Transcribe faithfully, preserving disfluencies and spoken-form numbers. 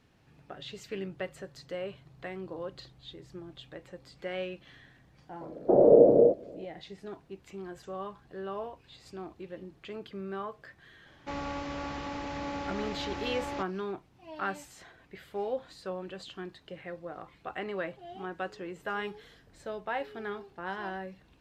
but she's feeling better today, thank God. She's much better today. Um, yeah, she's not eating as well a lot. She's not even drinking milk. I mean, she is, but not as before, so I'm just trying to get her well. But anyway, my battery is dying, so bye for now. Bye.